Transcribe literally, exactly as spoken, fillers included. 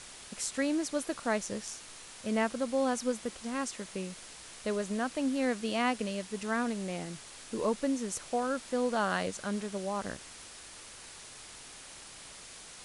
Extreme as was the crisis, inevitable as was the catastrophe, there was nothing here of the agony of the drowning man who opens his horror-filled eyes under the water.